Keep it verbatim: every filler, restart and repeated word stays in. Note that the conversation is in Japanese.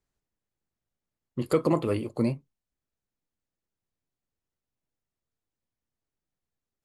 みっかかん待てばいいよくね？